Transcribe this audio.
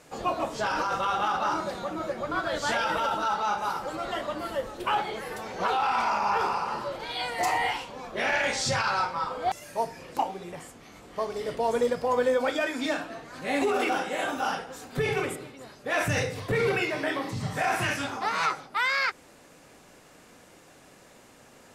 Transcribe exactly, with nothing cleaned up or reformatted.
Oh, Paul Benina. Paul Benina, Paul Benina, Paul Benina, why are you here? Who are you? Speak to me. Yes, speak to me in the name of Jesus. Yes,